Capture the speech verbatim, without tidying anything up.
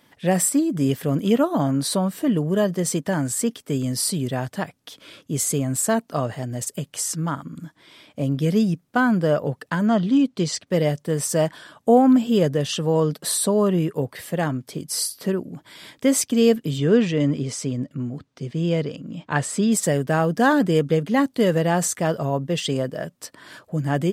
Razidi från Iran som förlorade sitt ansikte i en syraattack, iscensatt av hennes exman. En gripande och analytisk berättelse om hedersvåld, sorg och framtidstro. Det skrev juryn i sin motivering. Aziza Udauhdadeh blev glatt överraskad av beskedet. Hon hade